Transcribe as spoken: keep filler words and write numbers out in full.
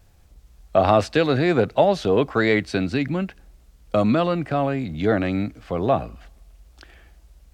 A hostility that also creates in Siegmund a melancholy yearning for love.